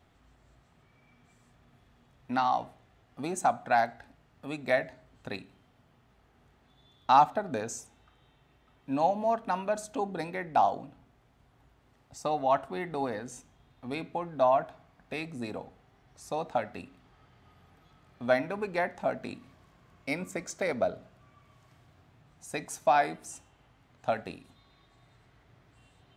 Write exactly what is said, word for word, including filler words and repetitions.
Now we subtract, we get three. After this, no more numbers to bring it down. So what we do is, we put dot, take zero, so thirty. When do we get thirty? In six table, six fives, thirty.